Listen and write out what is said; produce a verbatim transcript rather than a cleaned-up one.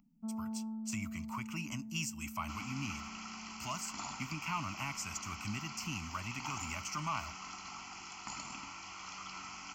experts, so you can quickly and easily find what you need. Plus, you can count on access to a committed team ready to go the extra mile